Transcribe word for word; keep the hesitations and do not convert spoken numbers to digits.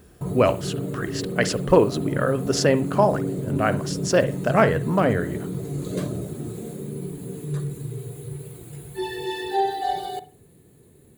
Well, Sir Priest, I suppose we are of the same calling, and I must say that I admire you.